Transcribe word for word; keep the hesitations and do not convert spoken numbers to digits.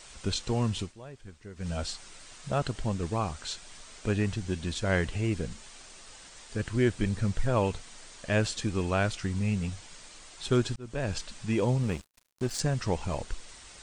The storms of life have driven us, not upon the rocks, but into the desired haven, that we have been compelled, as to the last remaining, so to the best, the only, the central help,